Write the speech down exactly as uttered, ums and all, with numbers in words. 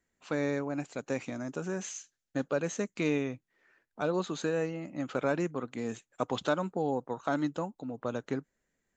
fue buena estrategia, ¿no? Entonces, me parece que algo sucede ahí en Ferrari porque apostaron por, por Hamilton como para que él